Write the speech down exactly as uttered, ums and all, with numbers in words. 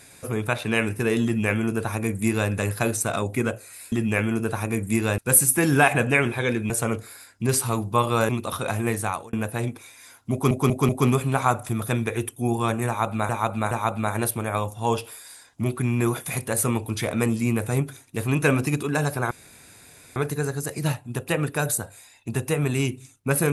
ما ينفعش نعمل كده، ايه اللي بنعمله ده؟ ده حاجه كبيره، انت خارسه او كده، اللي بنعمله ده ده حاجه كبيره. بس ستيل لا، احنا بنعمل الحاجه اللي مثلا نسهر بره متاخر، اهلنا يزعقوا لنا، فاهم؟ ممكن ممكن ممكن ممكن نروح نلعب في مكان بعيد كوره، نلعب مع نلعب مع نلعب مع ناس ما نعرفهاش. ممكن نروح في حته اصلا ما تكونش امان لينا، فاهم؟ لكن انت لما تيجي تقول لاهلك انا عملت كذا كذا، ايه ده؟ انت بتعمل كارثه، انت بتعمل ايه مثلا؟